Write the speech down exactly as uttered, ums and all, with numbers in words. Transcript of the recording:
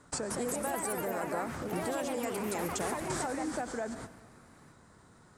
Jest bardzo drogo, drożej jak w Niemczech.